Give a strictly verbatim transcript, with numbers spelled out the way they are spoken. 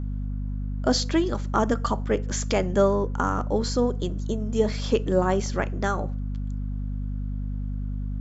A string of other corporate scandals are also in Indian headlines right now.